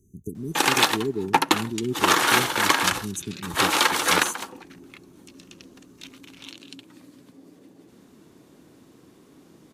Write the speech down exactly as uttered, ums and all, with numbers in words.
but make sure that global and local forecast enhancement methods exist.